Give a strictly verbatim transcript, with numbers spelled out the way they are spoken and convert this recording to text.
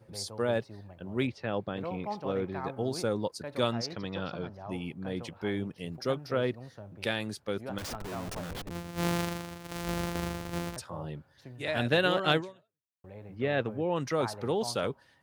spread and retail banking exploded. Also, lots of guns coming out of the major boom in drug trade, gangs, both domestic and international. Time. Yeah, and then I, I, yeah, the war on drugs, but also